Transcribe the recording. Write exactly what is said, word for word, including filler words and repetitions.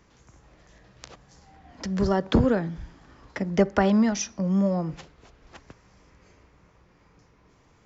табулатура когда поймешь умом